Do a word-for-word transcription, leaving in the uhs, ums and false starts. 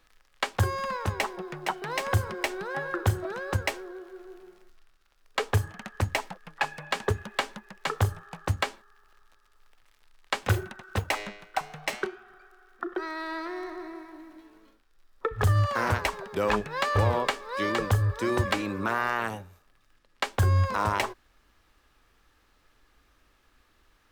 Don't want you to be mine. I